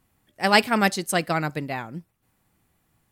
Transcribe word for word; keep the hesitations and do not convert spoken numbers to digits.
I like how much it's like gone up and down.